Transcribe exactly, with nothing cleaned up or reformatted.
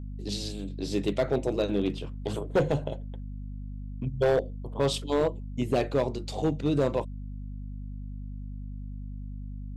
j'étais pas content de la nourriture. Bon, franchement, ils accordent trop peu d'importance.